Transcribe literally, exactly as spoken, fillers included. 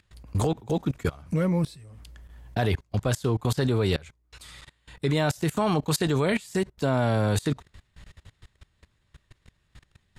Gros, gros coup de cœur. Ouais, moi aussi. Ouais. Allez, on passe au conseil de voyage. Eh bien, Stéphane, mon conseil de voyage, c'est un, c'est le